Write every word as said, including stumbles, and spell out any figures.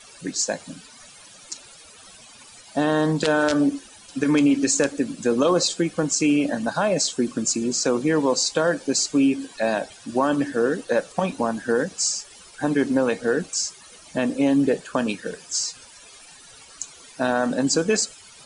every second. And um, then we need to set the, the lowest frequency and the highest frequency. So here we'll start the sweep at one hertz, at zero point one hertz, one hundred millihertz, and end at twenty hertz. Um, and so this